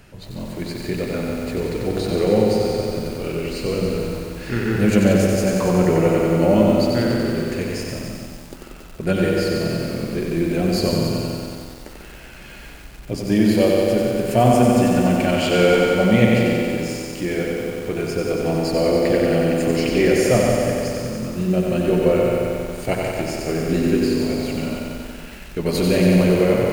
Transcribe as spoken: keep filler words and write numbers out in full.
Så man får ju se till att den teatern också hör av sig, att inte bara regissören. Mm. Hur som helst, sen kommer då den här manus, mm. texten. Och den läser man. Det, det är ju den som... Alltså det är ju så att det fanns en tid när man kanske var mer kritisk på det sättet att man sa okej, okay, jag vill först läsa texten. Men i och med att man jobbar faktiskt har det blivit så, eftersom jag jobbar så länge man jobbar